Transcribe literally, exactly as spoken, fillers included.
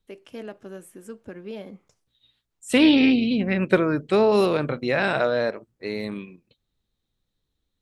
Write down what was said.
¿De qué la pasaste súper bien? Sí, dentro de todo, en realidad, a ver, em,